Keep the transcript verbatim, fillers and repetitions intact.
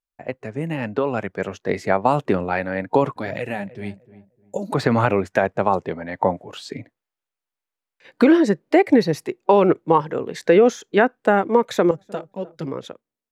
että Venäjän dollariperusteisia valtionlainojen korkoja erääntyi. Onko se mahdollista, että valtio menee konkurssiin? Kyllähän se teknisesti on mahdollista, jos jättää maksamatta ottamansa